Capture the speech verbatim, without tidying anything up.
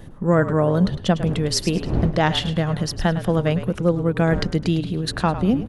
roared Roland, jumping to his feet and dashing down his pen full of ink with little regard to the deed he was copying.